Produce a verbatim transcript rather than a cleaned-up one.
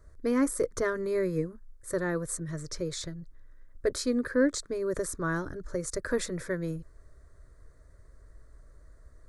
"May I sit down near you?" said I with some hesitation, but she encouraged me with a smile and placed a cushion for me.